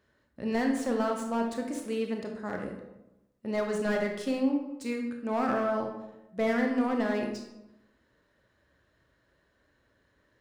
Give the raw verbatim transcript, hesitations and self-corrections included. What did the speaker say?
And then Sir Launcelot took his leave and departed. And there was neither king, duke, nor earl, baron, nor knight,